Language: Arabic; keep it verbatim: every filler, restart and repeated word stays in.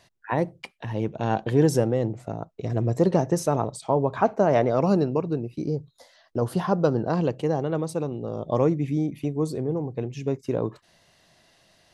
معاك هيبقى غير زمان. فيعني لما ترجع تسأل على اصحابك حتى، يعني اراهن ان برضو ان في ايه، لو في حبة من اهلك كده، يعني انا مثلا قرايبي في في جزء منهم ما كلمتوش بقى كتير قوي.